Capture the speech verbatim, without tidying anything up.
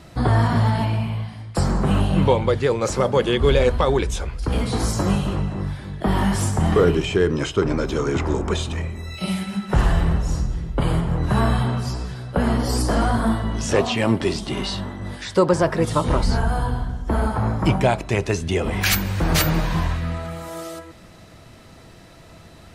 Бомбодел на свободе и гуляет по улицам. Пообещай мне, что не наделаешь глупостей. Зачем ты здесь? Чтобы закрыть вопрос. И как ты это сделаешь?